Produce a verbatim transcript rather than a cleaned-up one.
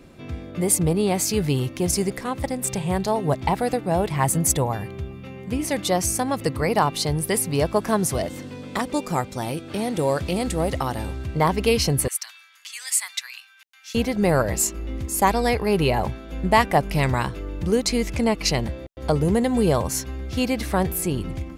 This mini S U V gives you the confidence to handle whatever the road has in store. These are just some of the great options this vehicle comes with: Apple CarPlay and or Android Auto, navigation system, keyless entry, heated mirrors, satellite radio, backup camera, Bluetooth connection, aluminum wheels, heated front seat,